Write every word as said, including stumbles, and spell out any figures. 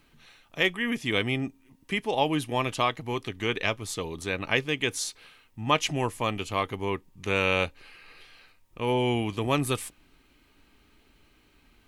I agree with you. I mean, people always want to talk about the good episodes, and I think it's much more fun to talk about the, oh, the ones that